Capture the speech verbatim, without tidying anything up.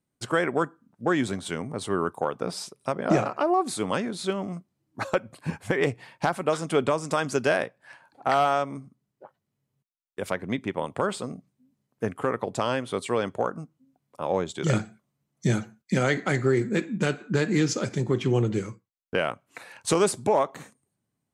it's great. We're we're using Zoom as we record this. I mean, yeah. I, I love Zoom. I use Zoom maybe half a dozen to a dozen times a day. Um, if I could meet people in person in critical times, so it's really important, I'll always do yeah. that. Yeah, yeah, I, I agree. That, that that is, I think, what you want to do. Yeah. So this book,